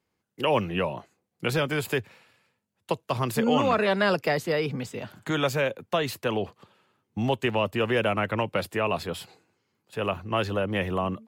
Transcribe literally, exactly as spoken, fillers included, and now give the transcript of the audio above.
On, joo. Ja se on tietysti, tottahan se on. Nuoria nälkäisiä ihmisiä. Kyllä se taistelu, motivaatio viedään aika nopeasti alas, jos siellä naisilla ja miehillä on